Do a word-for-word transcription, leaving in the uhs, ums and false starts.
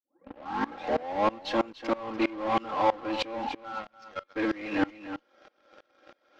چند چند لیوان آب جو ببینم.